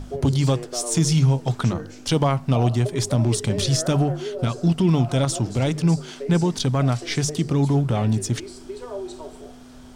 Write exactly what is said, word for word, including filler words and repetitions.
podívat z cizího okna, třeba na lodě v istanbulském přístavu, na útulnou terasu v Brightonu nebo třeba na šestiproudou dálnici v